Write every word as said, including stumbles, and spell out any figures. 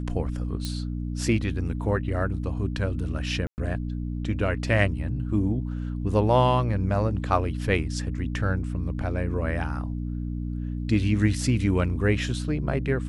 Porthos, seated in the courtyard of the Hôtel de la Chevrette, to D'Artagnan, who, with a long and melancholy face, had returned from the Palais Royal. "Did he receive you ungraciously, my dear